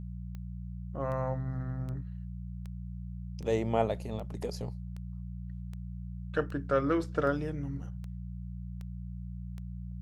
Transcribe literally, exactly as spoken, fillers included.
Um, Leí mal aquí en la aplicación. Capital de Australia, no mames.